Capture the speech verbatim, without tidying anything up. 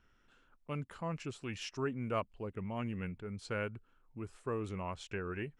unconsciously straightened up like a monument and said, with frozen austerity,